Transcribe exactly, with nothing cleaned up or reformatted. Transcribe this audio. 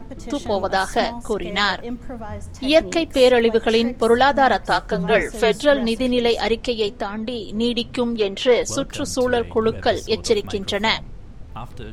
போவதாக கூறினார். இயற்கை பேரழிவுகளின் பொருளாதார தாக்கங்கள் பெடரல் நிதிநிலை அறிக்கையை தாண்டி நீடிக்கும் என்று சுற்றுச்சூழல் குழுக்கள் எச்சரிக்கின்றன.